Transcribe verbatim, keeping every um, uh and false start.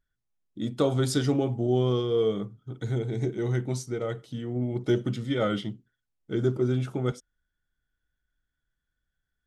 E talvez seja uma boa eu reconsiderar aqui o tempo de viagem. Aí depois a gente conversa.